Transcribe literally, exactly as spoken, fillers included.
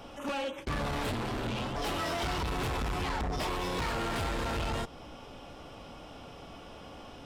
Quake.